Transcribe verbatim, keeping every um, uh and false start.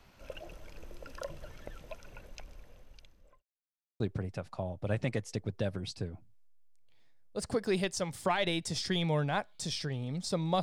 Pretty tough call, but I think I'd stick with Devers too. Let's quickly hit some Friday to stream or not to stream. Some must